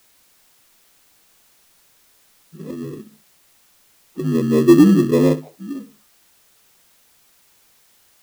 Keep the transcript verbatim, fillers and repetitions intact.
Yani bilmiyorum, ne dedim de daha